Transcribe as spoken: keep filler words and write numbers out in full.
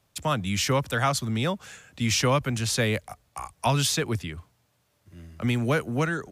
respond? Do you show up at their house with a meal? Do you show up and just say, I'll just sit with you? Mm. I mean, what what are